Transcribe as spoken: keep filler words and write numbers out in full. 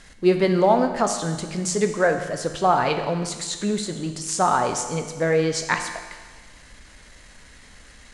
We have been long accustomed to consider growth as applied almost exclusively to size in its various aspects.